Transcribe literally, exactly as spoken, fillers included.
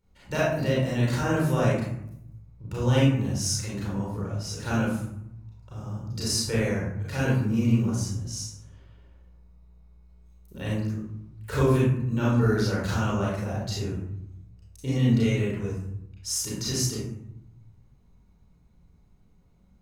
That and a and a kind of, like, blankness can come over us, a kind of, uh, despair, a kind of meaninglessness. And COVID numbers are kind of like that too, inundated with statistic